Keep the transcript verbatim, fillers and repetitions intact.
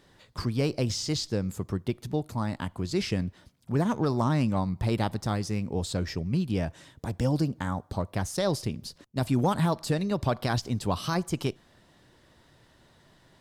Create a system for predictable client acquisition without relying on paid advertising or social media by building out podcast sales teams. Now, if you want help turning your podcast into a high-ticket